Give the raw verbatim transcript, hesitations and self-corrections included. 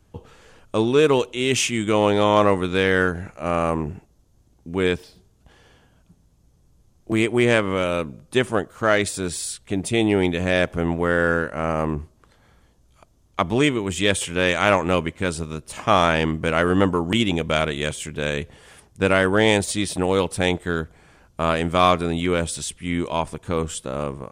a little issue going on over there um, with we we have a different crisis continuing to happen where um, I believe it was yesterday. I don't know because of the time, but I remember reading about it yesterday that Iran seized an oil tanker uh, involved in the U S dispute off the coast of